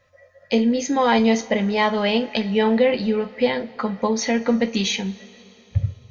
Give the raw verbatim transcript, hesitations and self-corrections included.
El mismo año es premiado en el Younger European Composer Competition.